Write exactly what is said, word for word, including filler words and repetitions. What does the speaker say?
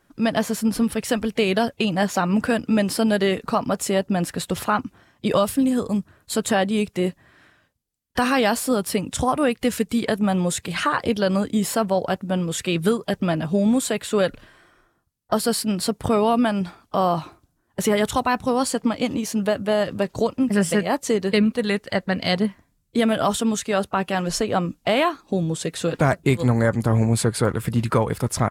Men altså sådan som for eksempel dater en af samme køn, men så når det kommer til, at man skal stå frem i offentligheden, så tør de ikke det. Der har jeg siddet og tænkt, tror du ikke det er fordi, at man måske har et eller andet i sig, hvor at man måske ved, at man er homoseksuel, og så, sådan, så prøver man at... Altså jeg, jeg tror bare, jeg prøver at sætte mig ind i, sådan, hvad, hvad, hvad grunden altså, kan være til det. Stemte lidt, at man er det. Jamen, og så måske også bare gerne vil se, om er jeg homoseksuel? Der er ikke nogen af dem, der er homoseksuelle, fordi de går efter